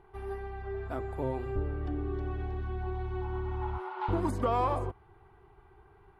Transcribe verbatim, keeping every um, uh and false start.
D'accord. Who's that?